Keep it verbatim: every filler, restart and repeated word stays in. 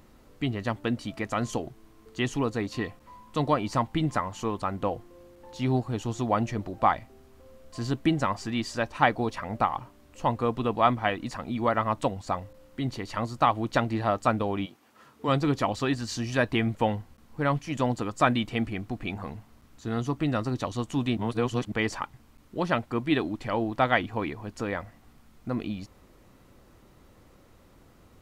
并且将本体给斩首，结束了这一切。纵观以上兵长所有战斗，几乎可以说是完全不败。只是兵长实力实在太过强大了，创哥不得不安排一场意外让他重伤，并且强制大幅降低他的战斗力，不然这个角色一直持续在巅峰，会让剧中整个战力天平不平衡。只能说兵长这个角色注定有所悲惨。我想隔壁的五条悟大概以后也会这样。那么以